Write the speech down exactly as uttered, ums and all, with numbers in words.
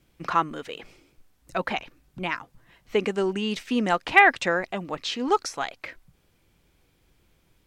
rom-com movie. Okay, now, think of the lead female character and what she looks like.